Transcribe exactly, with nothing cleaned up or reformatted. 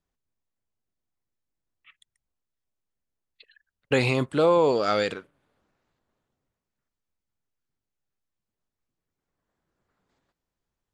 Por ejemplo, a ver,